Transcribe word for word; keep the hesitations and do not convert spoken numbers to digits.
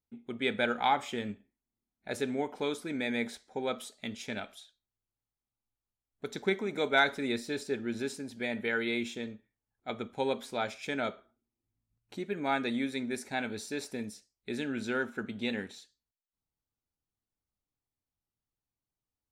would be a better option, as it more closely mimics pull-ups and chin-ups. But to quickly go back to the assisted resistance band variation of the pull-up slash chin-up, keep in mind that using this kind of assistance isn't reserved for beginners.